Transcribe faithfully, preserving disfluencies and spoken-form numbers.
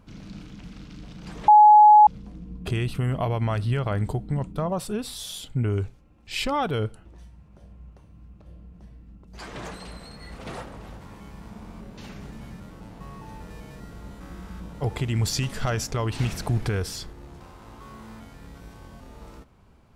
Okay, ich will aber mal hier reingucken, ob da was ist. Nö. Schade. Okay, die Musik heißt, glaube ich, nichts Gutes.